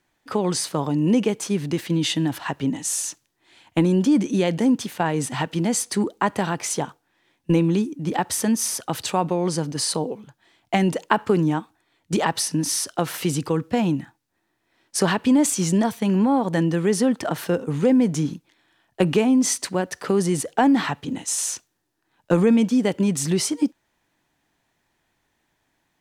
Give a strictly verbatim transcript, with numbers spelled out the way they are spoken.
calls for a negative definition of happiness. And indeed, he identifies happiness to ataraxia, namely the absence of troubles of the soul, and aponia, the absence of physical pain. So happiness is nothing more than the result of a remedy against what causes unhappiness, a remedy that needs lucidity.